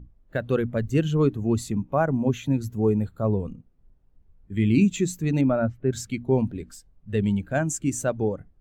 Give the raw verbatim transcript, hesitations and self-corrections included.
который поддерживает восемь пар мощных сдвоенных колонн. Величественный монастырский комплекс, Доминиканский собор,